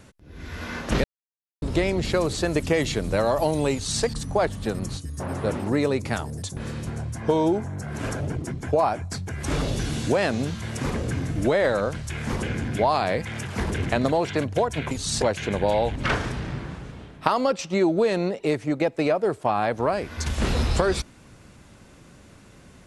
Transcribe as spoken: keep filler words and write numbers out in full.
In game show syndication, there are only six questions that really count. Who, what, when, where, why, and the most important question of all, how much do you win if you get the other five right? First.